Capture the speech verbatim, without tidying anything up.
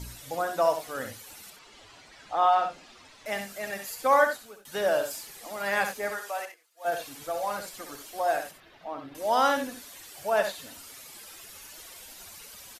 blend all three. Uh, and, and it starts with this. I want to ask everybody a question because I want us to reflect on one question.